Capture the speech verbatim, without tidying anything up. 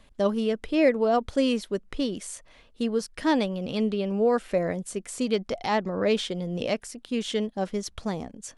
Though he appeared well pleased with peace, he was cunning in Indian warfare and succeeded to admiration in the execution of his plans.